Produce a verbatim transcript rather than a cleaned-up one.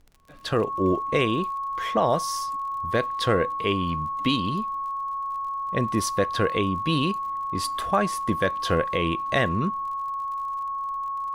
vector O A plus vector A B, and this vector A B is twice the vector A M.